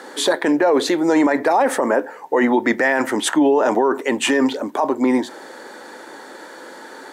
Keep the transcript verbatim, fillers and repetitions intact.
second dose, even though you might die from it, or you will be banned from school and work and gyms and public meetings.